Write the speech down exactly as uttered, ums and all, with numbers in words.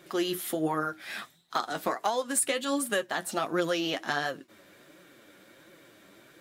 for uh, for all of the schedules that that's not really uh,